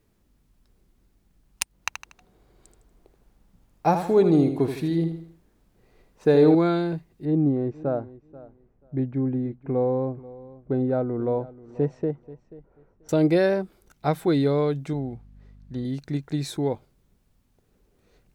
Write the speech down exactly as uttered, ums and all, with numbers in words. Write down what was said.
Afueni kofi seyuwa eni esa bijuli klo kpenyalolo sese sange afueyo ju li ikliklisuo.